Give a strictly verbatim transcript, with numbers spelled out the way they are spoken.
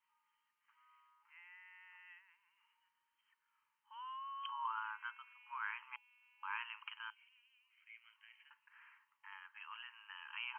هو ده تصور علمي وعالم كده زي ما انت شايف بيقول ان اي